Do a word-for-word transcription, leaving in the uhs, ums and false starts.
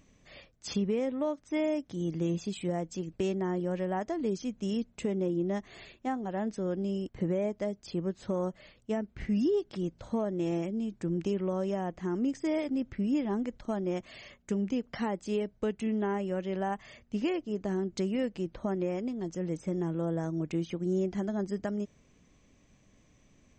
집에 록제기 레시 쉬어지 베나 여러라다 레시디 트레네이나 양가란조니 페베다 지부초 양 퓨이기 토네 니 좀디 로야 당믹세 니 퓨이랑기 토네 좀디 카지 버드나 여러라 디게기 당 제여기 토네 니 가절레세나 로라 ngojushugyin tandagan zdamni